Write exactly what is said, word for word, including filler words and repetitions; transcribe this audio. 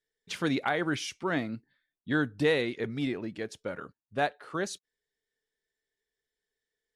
for the Irish Spring, your day immediately gets better. That crisp